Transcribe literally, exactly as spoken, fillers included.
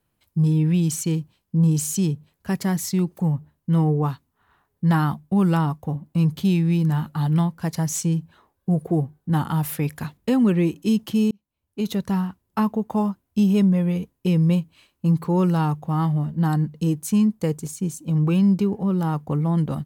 na iri ise na isii kachasị ukwuu n'ụwa na ụlọ akụ nke iri na anọ kachasị ukwuu na Afrịka. Enwere ike ịchọta akụkọ ihe mere eme nke ụlọ akụ ahụ na eighteen thirty-six mgbe ndị ụlọ akụ London